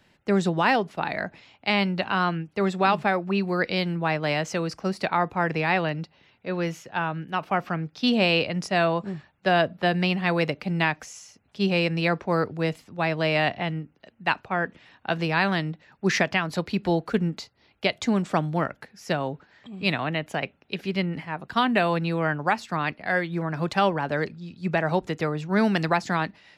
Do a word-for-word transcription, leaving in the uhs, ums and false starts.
there was a wildfire. And um, there was wildfire. We were in Wailea, so it was close to our part of the island. It was um, not far from Kihei. And so mm. the, the main highway that connects Kihei and the airport with Wailea and that part of the island was shut down. So people couldn't get to and from work. So, mm. you know, and it's like, if you didn't have a condo and you were in a restaurant, or you were in a hotel rather, you, you better hope that there was room in the restaurant